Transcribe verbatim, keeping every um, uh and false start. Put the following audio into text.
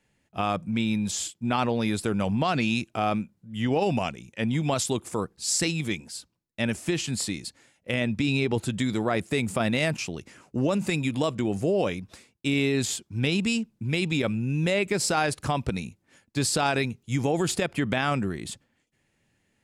uh, means not only is there no money, um, you owe money, and you must look for savings and efficiencies and being able to do the right thing financially. One thing you'd love to avoid is maybe, maybe a mega-sized company deciding you've overstepped your boundaries.